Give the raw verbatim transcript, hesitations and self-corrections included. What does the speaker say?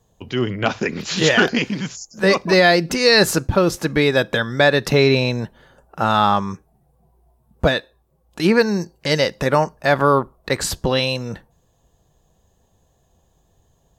doing nothing. Yeah. the, the idea is supposed to be that they're meditating, um, but even in it, they don't ever explain